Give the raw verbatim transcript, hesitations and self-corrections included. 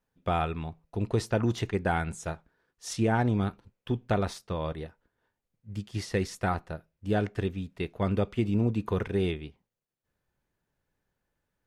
palmo, con questa luce che danza, si anima tutta la storia di chi sei stata, di altre vite, quando a piedi nudi correvi.